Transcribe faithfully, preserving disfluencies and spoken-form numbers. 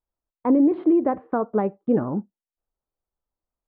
And initially that felt like, you know,